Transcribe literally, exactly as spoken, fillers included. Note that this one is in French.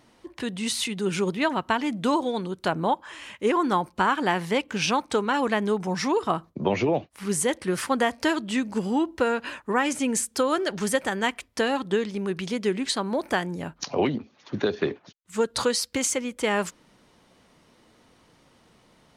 Peu du Sud aujourd'hui, on va parler d'Oron notamment, et on en parle avec Jean-Thomas Olano. Bonjour. Bonjour. Vous êtes le fondateur du groupe Rising Stone. Vous êtes un acteur de l'immobilier de luxe en montagne. Oui, tout à fait. Votre spécialité à vous?